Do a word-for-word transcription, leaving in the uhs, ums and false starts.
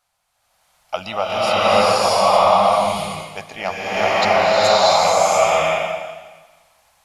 Aldi batez, Betrian